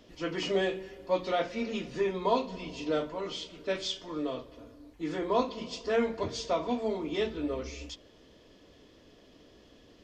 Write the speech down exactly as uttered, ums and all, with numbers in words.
żebyśmy potrafili wymodlić dla Polski tę wspólnotę i wymodlić tę podstawową jedność,